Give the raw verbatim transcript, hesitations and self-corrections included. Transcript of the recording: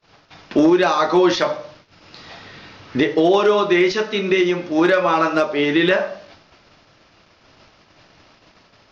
പൂരാഘോഷം. ഓരോ ദേശത്തിൻ്റെയും പൂരമാണെന്ന പേരിൽ